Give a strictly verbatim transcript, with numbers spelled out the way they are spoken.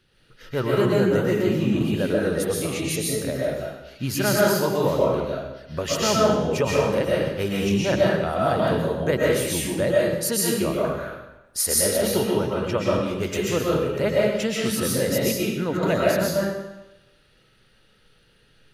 Ероден даде три хиляди деветстотин шейсет и трета. Израснал в Флорида. Баща му, Джон Тед, е инженер, а майка му, Бет Сю Бет, сервитьорка. Семейството, от което Джони е четвърто дете, често се мести, но в крайна сметка